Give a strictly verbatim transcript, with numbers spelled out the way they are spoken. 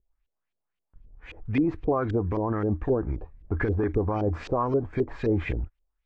These plugs of bone are important because they provide solid fixation.